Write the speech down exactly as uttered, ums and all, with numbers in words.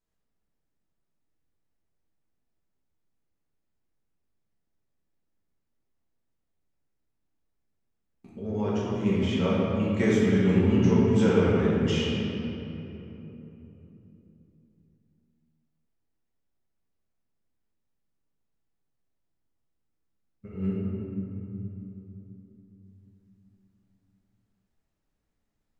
Oha, çok iyiymiş ya. İlk kez duydum bunu. Çok güzel örnekmiş. Hı hı.